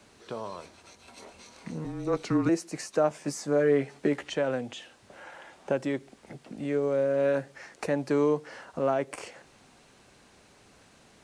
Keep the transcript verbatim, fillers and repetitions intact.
Dawn. Naturalistic stuff is very big challenge that you you uh, can do, like